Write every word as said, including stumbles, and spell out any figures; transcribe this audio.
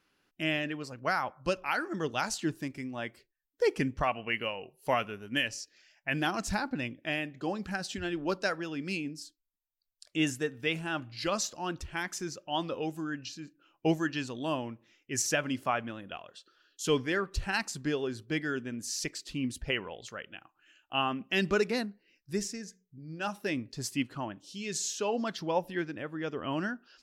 And it was like, wow. But I remember last year thinking like, they can probably go farther than this. And now it's happening. And going past two ninety, what that really means is that they have just on taxes on the overages, overages alone is seventy-five million dollars. So their tax bill is bigger than six teams' payrolls right now. Um, and but again, this is nothing to Steve Cohen. He is so much wealthier than every other owner